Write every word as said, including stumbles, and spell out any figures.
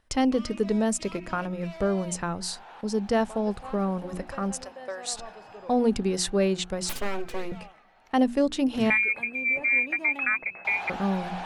Tended to the domestic economy of Berwin's house was a deaf old crone with a constant thirst, only to be assuaged by strong drink, and a filching hand of her own.